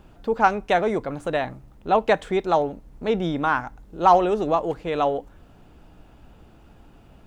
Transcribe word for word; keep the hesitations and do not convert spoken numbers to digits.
ทุกครั้งแกก็อยู่กับนักแสดงแล้วแกทรีตเราไม่ดีมากเราเลยรู้สึกว่าโอเคเรา